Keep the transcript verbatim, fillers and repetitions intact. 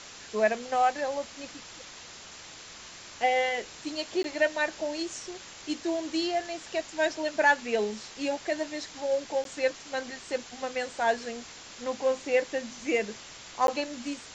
eu era menor, ela tinha que, uh, tinha que ir gramar com isso e tu um dia nem sequer te vais lembrar deles. E eu cada vez que vou a um concerto mando-lhe sempre uma mensagem no concerto a dizer: alguém me disse